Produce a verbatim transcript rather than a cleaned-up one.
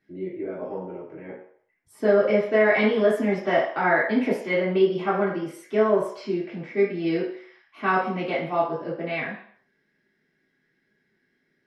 You you have a home in open air. So, if there are any listeners that are interested and maybe have one of these skills to contribute, how can they get involved with open air?